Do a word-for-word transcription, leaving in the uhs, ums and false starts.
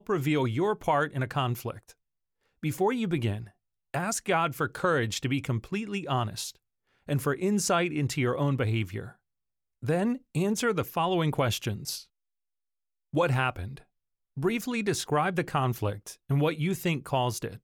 reveal your part in a conflict. Before you begin, ask God for courage to be completely honest and for insight into your own behavior. Then answer the following questions. What happened? Briefly describe the conflict and what you think caused it.